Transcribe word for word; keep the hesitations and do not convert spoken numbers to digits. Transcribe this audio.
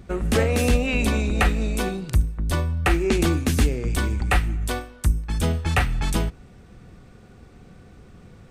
Rain. Yeah, yeah.